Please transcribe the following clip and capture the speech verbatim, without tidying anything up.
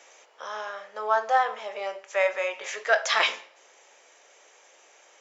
ah no wonder I'm having a very very difficult time